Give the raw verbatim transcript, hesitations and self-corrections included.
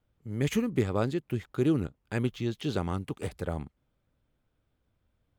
مےٚ چھنہٕ بیہان ز تُہۍ کٔرِو نہٕ امہ چیزٕچ ضمانتک احترام۔